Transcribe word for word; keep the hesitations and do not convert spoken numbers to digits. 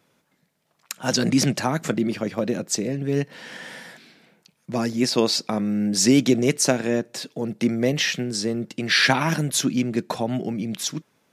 Also an diesem Tag, von dem ich euch heute erzählen will, war Jesus am See Genezareth und die Menschen sind in Scharen zu ihm gekommen, um ihm zuzuhören.